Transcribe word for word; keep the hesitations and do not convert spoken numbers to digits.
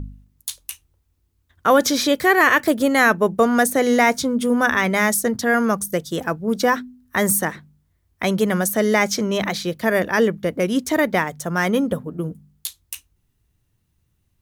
A wace shekara aka gina babban masallacin Juma'a na Central Mosque da ke Abuja? Amsa: An gina masallacin ne a shekarar alif da ɗari tara da tamanin da huɗu.